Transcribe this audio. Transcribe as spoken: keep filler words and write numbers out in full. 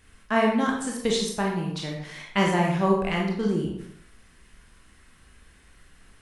I am not suspicious by nature, as I hope and believe.